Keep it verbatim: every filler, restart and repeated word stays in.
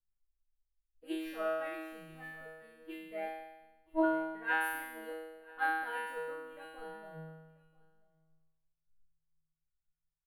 এই সরকারি সিদ্ধান্ত ইঙ্গিত দেয় ভোট রাষ্ট্রের নিয়ম আর তার জন্য নিরাপদ নয়।